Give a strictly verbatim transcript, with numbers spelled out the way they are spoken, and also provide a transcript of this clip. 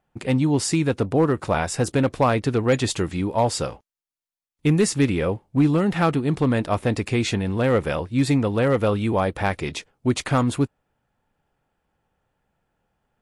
and you will see that the border class has been applied to the register view also. In this video, we learned how to implement authentication in Laravel using the Laravel U I package, which comes with